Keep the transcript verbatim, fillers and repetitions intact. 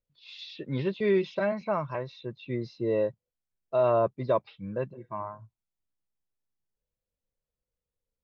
是你是去山上还是去一些呃比较平的地方啊？